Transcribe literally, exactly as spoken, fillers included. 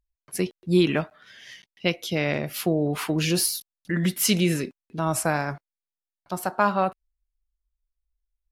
Tu sais, il est là. Fait que euh, faut, faut juste l'utiliser dans sa, dans sa part